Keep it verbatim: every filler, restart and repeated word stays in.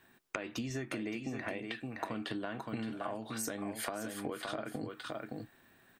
Bei dieser Gelegenheit konnte Langton auch seinen Fall vortragen.